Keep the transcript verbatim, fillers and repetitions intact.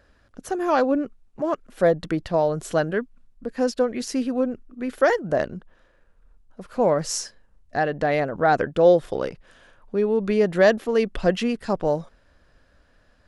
But somehow I wouldn't want Fred to be tall and slender, because don't you see he wouldn't be Fred then? Of course," added Diana rather dolefully, "we will be a dreadfully pudgy couple."